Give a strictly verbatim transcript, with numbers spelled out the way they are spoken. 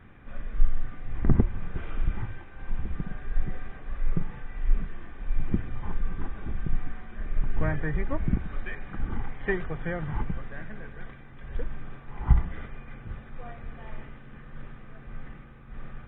¿cuarenta y cinco? ¿José? Sí, José Ángel. ¿José Ángel? Sí.